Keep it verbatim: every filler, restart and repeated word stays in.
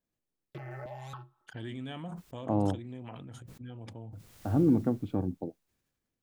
خليج نعمة، اه رحت اه. خليج نعمة، خليج نعمة طبعا. اهم مكان في شرم طبعا.